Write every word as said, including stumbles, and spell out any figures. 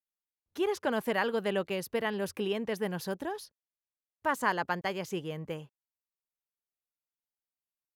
¿Quieres conocer algo de lo que esperan los clientes de nosotros? Pasa a la pantalla siguiente.